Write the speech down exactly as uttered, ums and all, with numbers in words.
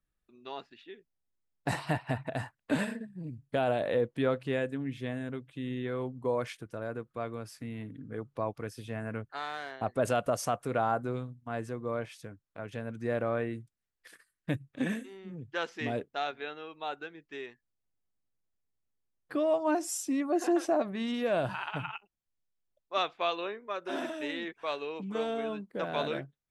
Não assisti? Cara, é pior que é de um gênero que eu gosto, tá ligado? Eu pago assim, meio pau pra esse gênero, Ah, apesar de estar saturado, mas eu gosto. É o gênero de herói. hum, já sei. Mas Tá vendo Madame T. como assim você sabia? Ah, falou em Madame T, falou Framboesa. Não, Não, falou em cara.